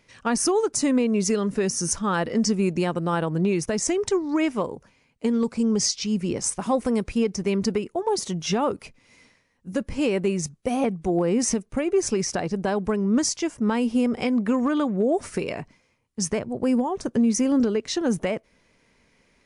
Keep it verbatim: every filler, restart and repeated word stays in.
I saw the two men New Zealand First has hired interviewed the other night on the news. They seemed to revel in looking mischievous. The whole thing appeared to them to be almost a joke. The pair, these bad boys, have previously stated they'll bring mischief, mayhem and guerrilla warfare. Is that what we want at the New Zealand election? Is that